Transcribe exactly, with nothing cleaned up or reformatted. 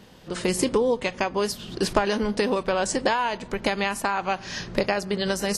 Do Facebook, acabou espalhando um terror pela cidade, porque ameaçava pegar as meninas na